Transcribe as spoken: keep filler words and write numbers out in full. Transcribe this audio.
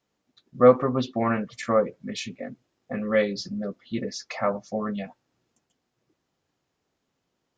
Roper was born in Detroit, Michigan, and raised in Milpitas, California.